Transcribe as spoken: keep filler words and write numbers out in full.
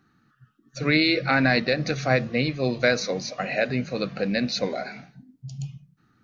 Three unidentified naval vessels are heading for the peninsula.